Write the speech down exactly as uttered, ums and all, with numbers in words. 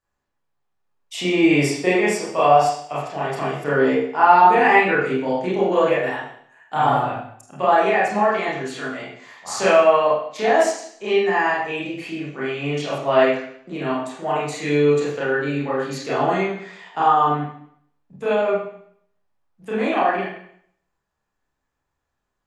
Jeez, biggest bust of twenty twenty-three. Uh, I'm gonna anger people. People will get mad. Um, but yeah, it's Mark Andrews for me. Wow. So just in that A D P range of like, you know, twenty-two to thirty where he's going, um, the the main argument